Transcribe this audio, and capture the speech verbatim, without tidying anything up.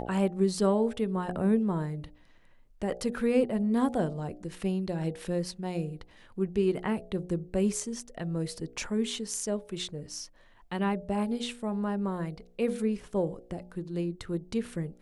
I had resolved in my own mind that to create another like the fiend I had first made would be an act of the basest and most atrocious selfishness, and I banished from my mind every thought that could lead to a different